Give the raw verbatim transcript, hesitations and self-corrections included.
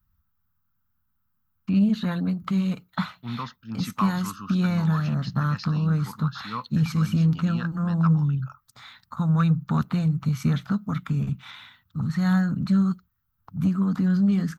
Sí, realmente ah, Un dels es que principals usos aspiera de tecnològics verdad d'aquesta todo esto informació y és se siente l'enginyeria uno mm, metabòlica. como impotente, ¿cierto? Porque, o sea, yo digo, Dios mío, es